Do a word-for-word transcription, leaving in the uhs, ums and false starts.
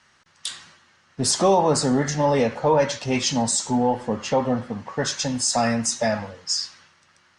The school was originally a co-educational school for children from Christian Science families.